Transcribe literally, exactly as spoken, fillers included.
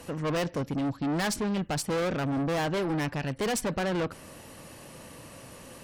Roberto tiene un gimnasio en el Paseo Ramón Beade. Una carretera separa el local